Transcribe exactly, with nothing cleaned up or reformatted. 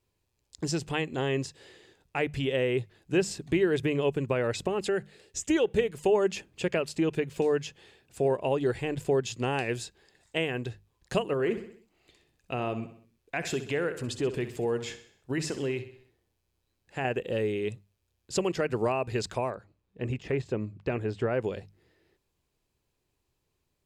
This is Pint Nine's I P A. This beer is being opened by our sponsor, Steel Pig Forge. Check out Steel Pig Forge for all your hand-forged knives and cutlery. Um, actually, Garrett from Steel Pig Forge recently had a... Someone tried to rob his car, and he chased him down his driveway.